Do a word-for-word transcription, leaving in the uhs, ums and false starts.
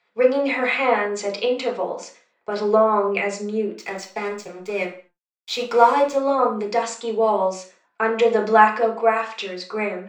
wringing her hands at intervals, but long as mute as phantom dim. She glides along the dusky walls, under the black oak rafters grim,